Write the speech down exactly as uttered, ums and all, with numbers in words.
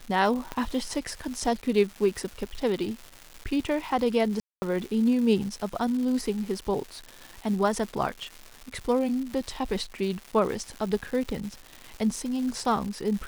Now, after six consecutive weeks of captivity, Peter had again discovered a new means of unloosing his bolts, and was at large, exploring the tapestried forest of the curtains, and singing songs in